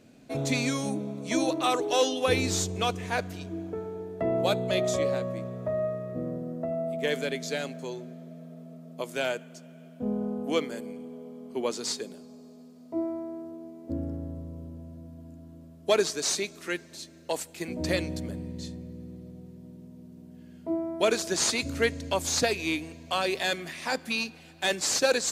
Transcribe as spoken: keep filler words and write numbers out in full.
To you, you are always not happy. What makes you happy? He gave that example of that woman who was a sinner. What is the secret of contentment? What is the secret of saying, I am happy and satisfied